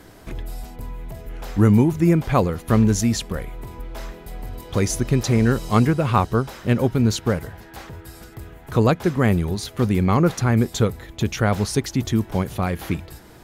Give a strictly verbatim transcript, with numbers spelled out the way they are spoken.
Remove the impeller from the Z-Spray. Place the container under the hopper and open the spreader. Collect the granules for the amount of time it took to travel sixty-two point five feet.